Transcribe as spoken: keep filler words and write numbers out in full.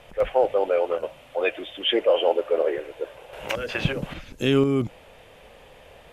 La France, hein, on, est, on, est, on est tous touchés par ce genre de conneries. Ouais, c'est sûr. Et euh...